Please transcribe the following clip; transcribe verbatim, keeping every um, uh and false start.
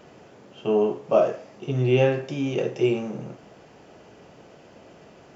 so but in reality I think